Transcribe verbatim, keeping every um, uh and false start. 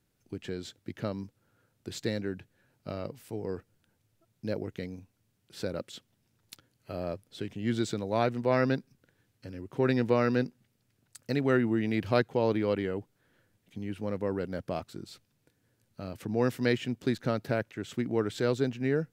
which has become the standard uh, for networking setups. Uh, so you can use this in a live environment and a recording environment. Anywhere where you need high-quality audio, you can use one of our RedNet boxes. Uh, for more information, please contact your Sweetwater sales engineer